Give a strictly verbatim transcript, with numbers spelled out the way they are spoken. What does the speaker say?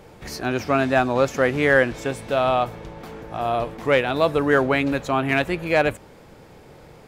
I'm just running down the list right here, and it's just uh, uh, great. I love the rear wing that's on here, and I think you got to